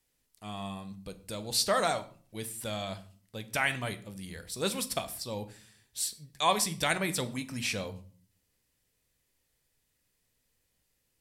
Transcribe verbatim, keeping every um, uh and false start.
Um, but uh, we'll start out with uh, like Dynamite of the year. So this was tough. So obviously Dynamite's a weekly show.